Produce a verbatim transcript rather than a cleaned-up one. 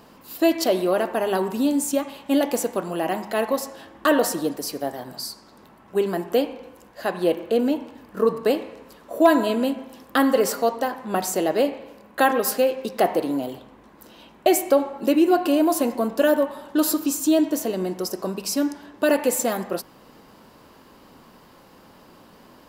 Fecha y hora para la audiencia en la que se formularán cargos a los siguientes ciudadanos: Wilman T., Javier M., Ruth B., Juan M., Andrés J., Marcela B., Carlos G. y Catherine L. Esto debido a que hemos encontrado los suficientes elementos de convicción para que sean procesados.